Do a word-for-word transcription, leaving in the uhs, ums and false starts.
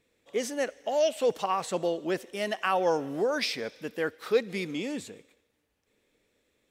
Isn't it also possible within our worship that there could be music?